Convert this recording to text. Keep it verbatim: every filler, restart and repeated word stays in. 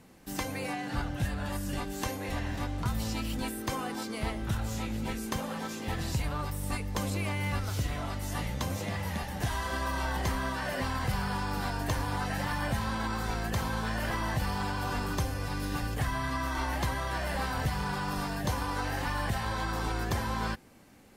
A všichni společně, a všichni společně, život si užijem, život si užijem.